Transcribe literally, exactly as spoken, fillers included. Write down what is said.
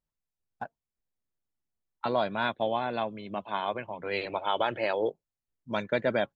ออร่อยมากเพราะว่าเรามีมะพร้าวเป็นของตัวเองมะพร้าวบ้านแพ้วมันก็จะแบบ